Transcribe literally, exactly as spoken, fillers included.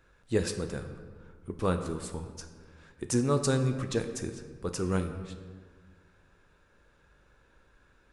Yes, madame, replied Villefort. It is not only projected, but arranged.